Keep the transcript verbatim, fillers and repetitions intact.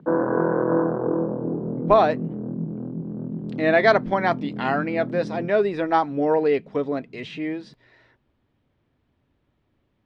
But, and I got to point out the irony of this. I know these are not morally equivalent issues,